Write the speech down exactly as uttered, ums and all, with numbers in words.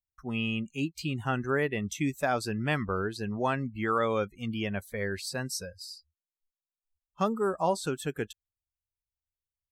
between eighteen hundred and two thousand members in one Bureau of Indian Affairs census. Hunger also took a